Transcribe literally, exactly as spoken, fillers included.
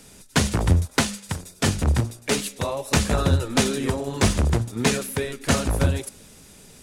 Ich brauche keine Million, mir fehlt kein Pfennig.